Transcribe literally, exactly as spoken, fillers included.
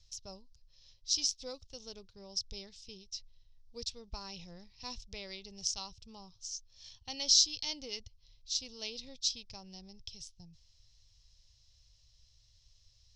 spoke. She stroked the little girl's bare feet, which were by her, half buried in the soft moss, and as she ended, she laid her cheek on them and kissed them.